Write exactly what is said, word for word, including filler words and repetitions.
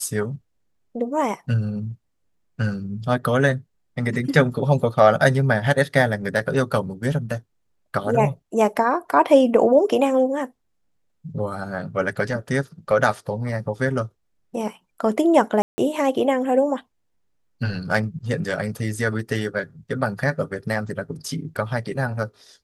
xíu. Đúng rồi ạ. Ừ. Ừ. Thôi cố lên, anh cái tiếng Trung cũng không có khó lắm. À, nhưng mà hát ét ca là người ta có yêu cầu mình viết không ta? Có Dạ, đúng không? dạ có có thi đủ bốn kỹ năng luôn á. Wow. Vậy là có giao tiếp, có đọc, có nghe, có viết luôn. Dạ, còn tiếng Nhật là chỉ hai kỹ năng thôi đúng không ạ? Ừ. Anh hiện giờ anh thi giê lờ bê tê và cái bằng khác ở Việt Nam thì là cũng chỉ có hai kỹ năng thôi,